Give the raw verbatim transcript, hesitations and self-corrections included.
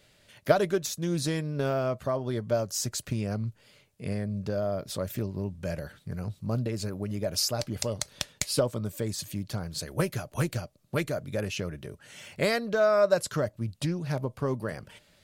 Got a good snooze in uh, probably about six p.m., and uh, so I feel a little better. You know, Mondays are when you got to slap yourself in the face a few times, say, wake up, wake up, wake up. You got a show to do. And uh, that's correct. We do have a program.